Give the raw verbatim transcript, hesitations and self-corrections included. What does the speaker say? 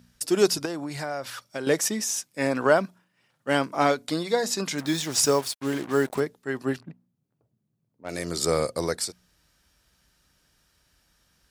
Studio today we have Alexis and Ram. Ram, uh, can you guys introduce yourselves really, very quick, very briefly? My name is uh, Alexis.